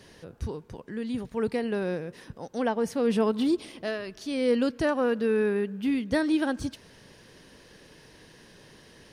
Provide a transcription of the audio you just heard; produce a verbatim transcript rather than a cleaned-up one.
Pour, pour le livre pour lequel euh, on, on la reçoit aujourd'hui, euh, qui est l'auteur de, du, d'un livre intitulé